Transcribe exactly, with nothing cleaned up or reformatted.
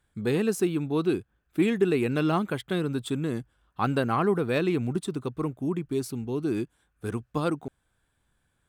வேலை செய்யும்போது ஃபீல்டுல என்னெல்லாம் கஷ்டம் இருந்துச்சுன்னு அந்த நாளோட வேலைய முடிச்சதுக்கு அப்புறம் கூடி பேசும்போது வெறுப்பா இருக்கும்.